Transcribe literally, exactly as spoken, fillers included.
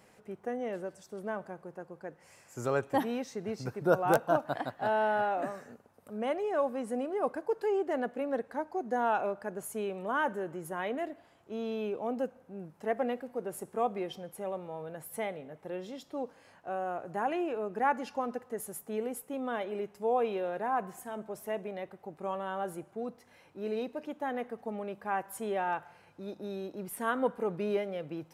Pitanje je, zato što znam kako je tako kad se zaleti. Diši, diši ti polako. Meni je ovaj zanimljivo kako to ide, na primjer, kako da kada si mlad dizajner i onda treba nekako da se probiješ na celom na sceni, na tržištu. Da li gradiš kontakte sa stilistima ili tvoj rad sam po sebi nekako pronalazi put ili ipak i ta neka komunikacija i, i, i samo probijanje bitno?